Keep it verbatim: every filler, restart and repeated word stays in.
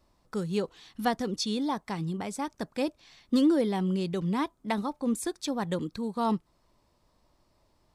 cửa hiệu và thậm chí là cả những bãi rác tập kết. Những người làm nghề đồng nát đang góp công sức cho hoạt động thu gom,